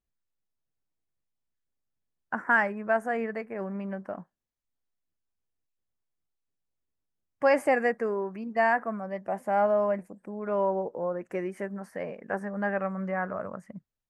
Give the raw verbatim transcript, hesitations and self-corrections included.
Ajá, y vas a ir de que un minuto. Puede ser de tu vida, como del pasado, el futuro, o de que dices, no sé, la Segunda Guerra Mundial o algo así.